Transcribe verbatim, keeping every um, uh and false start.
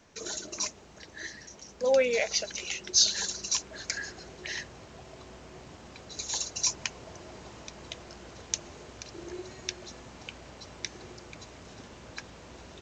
Lower your expectations.